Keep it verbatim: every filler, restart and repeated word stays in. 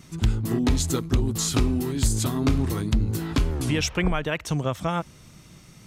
Wo ist der Blut, wo ist am Rind? Wir springen mal direkt zum Refrain.